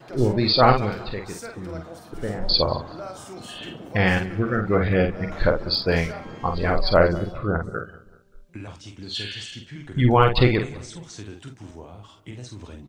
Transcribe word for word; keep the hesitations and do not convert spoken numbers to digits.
Well, Lisa, I'm going to take it to the bandsaw, and we're going to go ahead and cut this thing on the outside of the perimeter. You want to take it